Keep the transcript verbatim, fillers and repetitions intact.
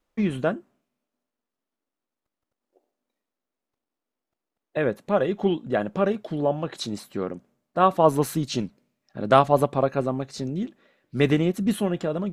Bu yüzden evet parayı kul yani parayı kullanmak için istiyorum. Daha fazlası için. Yani daha fazla para kazanmak için değil, medeniyeti bir sonraki adıma